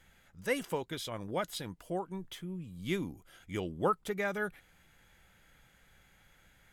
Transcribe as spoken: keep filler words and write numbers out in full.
They focus on what's important to you. You'll work together.